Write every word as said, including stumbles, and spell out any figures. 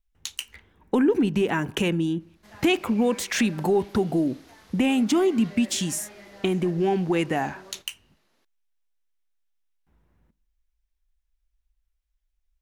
olumide and kemi take road trip go Togo. They enjoy the beaches and the warm weather.